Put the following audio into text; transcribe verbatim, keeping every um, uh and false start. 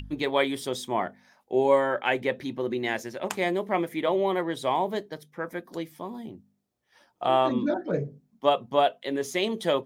get why you're so smart. Or I get people to be nasty. I say, okay, no problem. If you don't want to resolve it, that's perfectly fine. Um, exactly. But but in the same token,